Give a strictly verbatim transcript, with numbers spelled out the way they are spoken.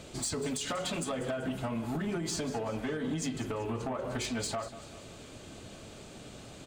So constructions like that become really simple and very easy to build with what Christian is talking about.